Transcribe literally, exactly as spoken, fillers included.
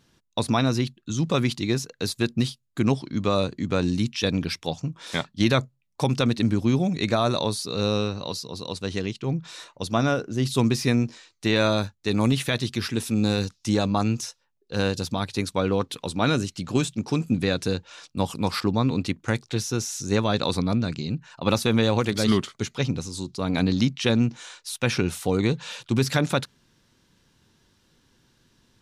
aus meiner Sicht super wichtig ist, es wird nicht genug über, über Lead-Gen gesprochen. Ja. Jeder kommt damit in Berührung, egal aus, äh, aus, aus, aus welcher Richtung. Aus meiner Sicht so ein bisschen der, der noch nicht fertig geschliffene Diamant äh, des Marketings, weil dort aus meiner Sicht die größten Kundenwerte noch, noch schlummern und die Practices sehr weit auseinandergehen. Aber das werden wir ja heute Absolut. gleich besprechen. Das ist sozusagen eine Lead-Gen-Special-Folge. Du bist kein Vertreter